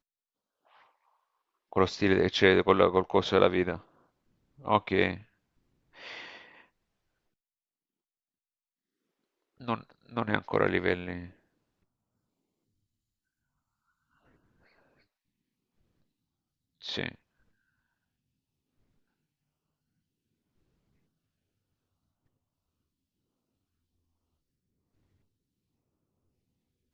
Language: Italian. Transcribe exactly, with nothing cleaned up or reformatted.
Con lo stile, cioè col, col corso della vita. Ok. Non, non è ancora a livelli. Sì.